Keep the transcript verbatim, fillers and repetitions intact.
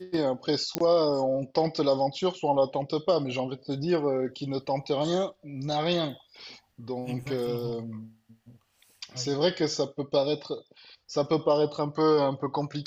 Après, soit euh, on tente l'aventure, soit on la tente pas. Mais j'ai envie de te dire, euh, qui ne tente rien n'a rien. Donc, euh, Exactement. c'est Ouais. vrai que ça peut paraître, ça peut paraître un peu, un peu compliqué.